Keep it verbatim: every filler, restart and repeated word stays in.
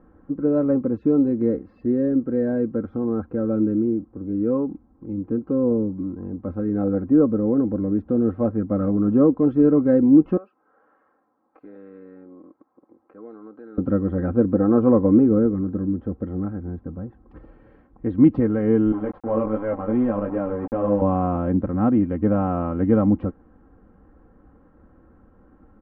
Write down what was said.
Siempre da la impresión de que siempre hay personas que hablan de mí, porque yo intento pasar inadvertido, pero bueno, por lo visto no es fácil para algunos. Yo considero que hay muchos que, que bueno, no tienen otra cosa que hacer, pero no solo conmigo, ¿eh? Con otros muchos personajes en este país. Es Michel, el exjugador del Real Madrid, ahora ya dedicado a entrenar y le queda, le queda mucho.